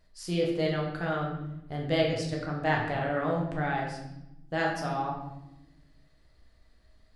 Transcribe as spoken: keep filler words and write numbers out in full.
See if they don't come and beg us to come back at our own price. That's all."